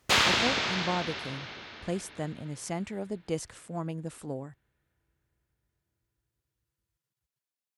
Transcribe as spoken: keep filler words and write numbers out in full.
Ethel and Barbicane placed them in the center of the disc forming the floor.